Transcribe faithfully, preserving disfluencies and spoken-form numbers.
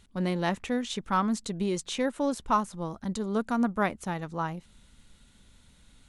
When they left her, she promised to be as cheerful as possible and to look on the bright side of life.